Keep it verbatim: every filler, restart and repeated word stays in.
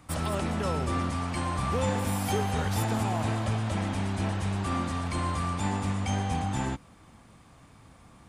Unknown, the superstar.